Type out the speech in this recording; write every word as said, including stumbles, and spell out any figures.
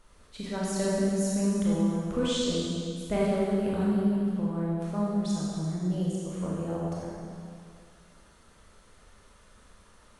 She thrust open the swing door, pushed in, sped over the uneven floor, and flung herself on her knees before the altar.